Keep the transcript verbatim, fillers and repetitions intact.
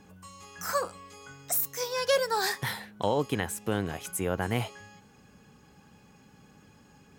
すくい上げるの大きなスプーンが必要だね。